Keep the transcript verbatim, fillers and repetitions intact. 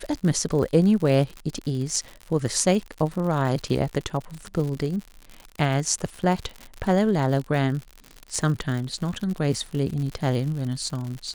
admissible anywhere it is for the sake of variety at the top of the building, as the flat parallelogram, sometimes not ungracefully in Italian Renaissance.